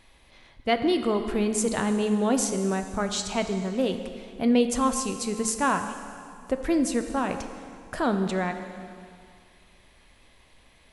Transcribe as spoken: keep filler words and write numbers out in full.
Let me go, Prince, that I may moisten my parched head in the lake, and may toss you to the sky. The prince replied, Come, Drac.